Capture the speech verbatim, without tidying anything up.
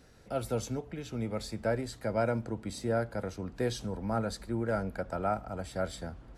Els dos nuclis universitaris que varen propiciar que resultés normal escriure en català a la xarxa.